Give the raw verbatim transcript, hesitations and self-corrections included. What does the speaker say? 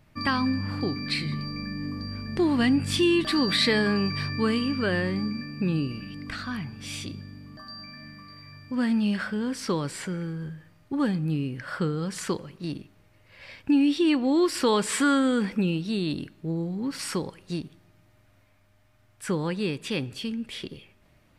当户织，不闻机杼声，惟闻女叹息。问女何所思？问女何所忆？女亦无所思，女亦无所忆。昨夜见军帖，